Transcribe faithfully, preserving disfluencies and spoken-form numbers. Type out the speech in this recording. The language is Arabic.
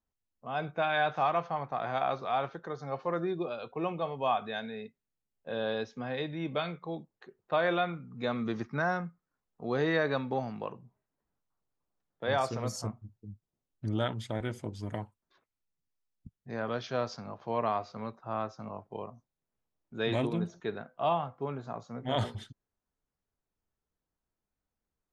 ما انت يا تعرفها ما تع- على فكره سنغافوره دي جو- كلهم جنب بعض يعني. آه، اسمها ايه دي، بانكوك تايلاند جنب فيتنام، وهي جنبهم برضه، فهي عاصمة عاصمتها. سنغافورة؟ لا مش عارفها بصراحة. يا باشا سنغافورة عاصمتها سنغافورة، زي برضو. تونس كده. اه تونس عاصمتها اه. تونس.